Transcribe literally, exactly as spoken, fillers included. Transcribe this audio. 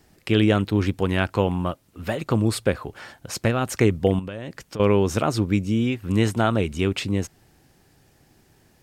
Kilian túži po nejakom veľkom úspechu, speváckej bombe, ktorú zrazu vidí v neznámej dievčine.